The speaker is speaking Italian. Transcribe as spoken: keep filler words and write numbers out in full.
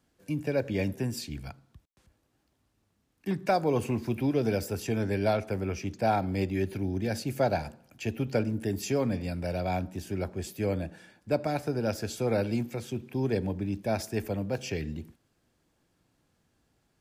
in terapia intensiva. Il tavolo sul futuro della stazione dell'alta velocità a Medio Etruria si farà. C'è tutta l'intenzione di andare avanti sulla questione da parte dell'assessore alle infrastrutture e mobilità Stefano Baccelli,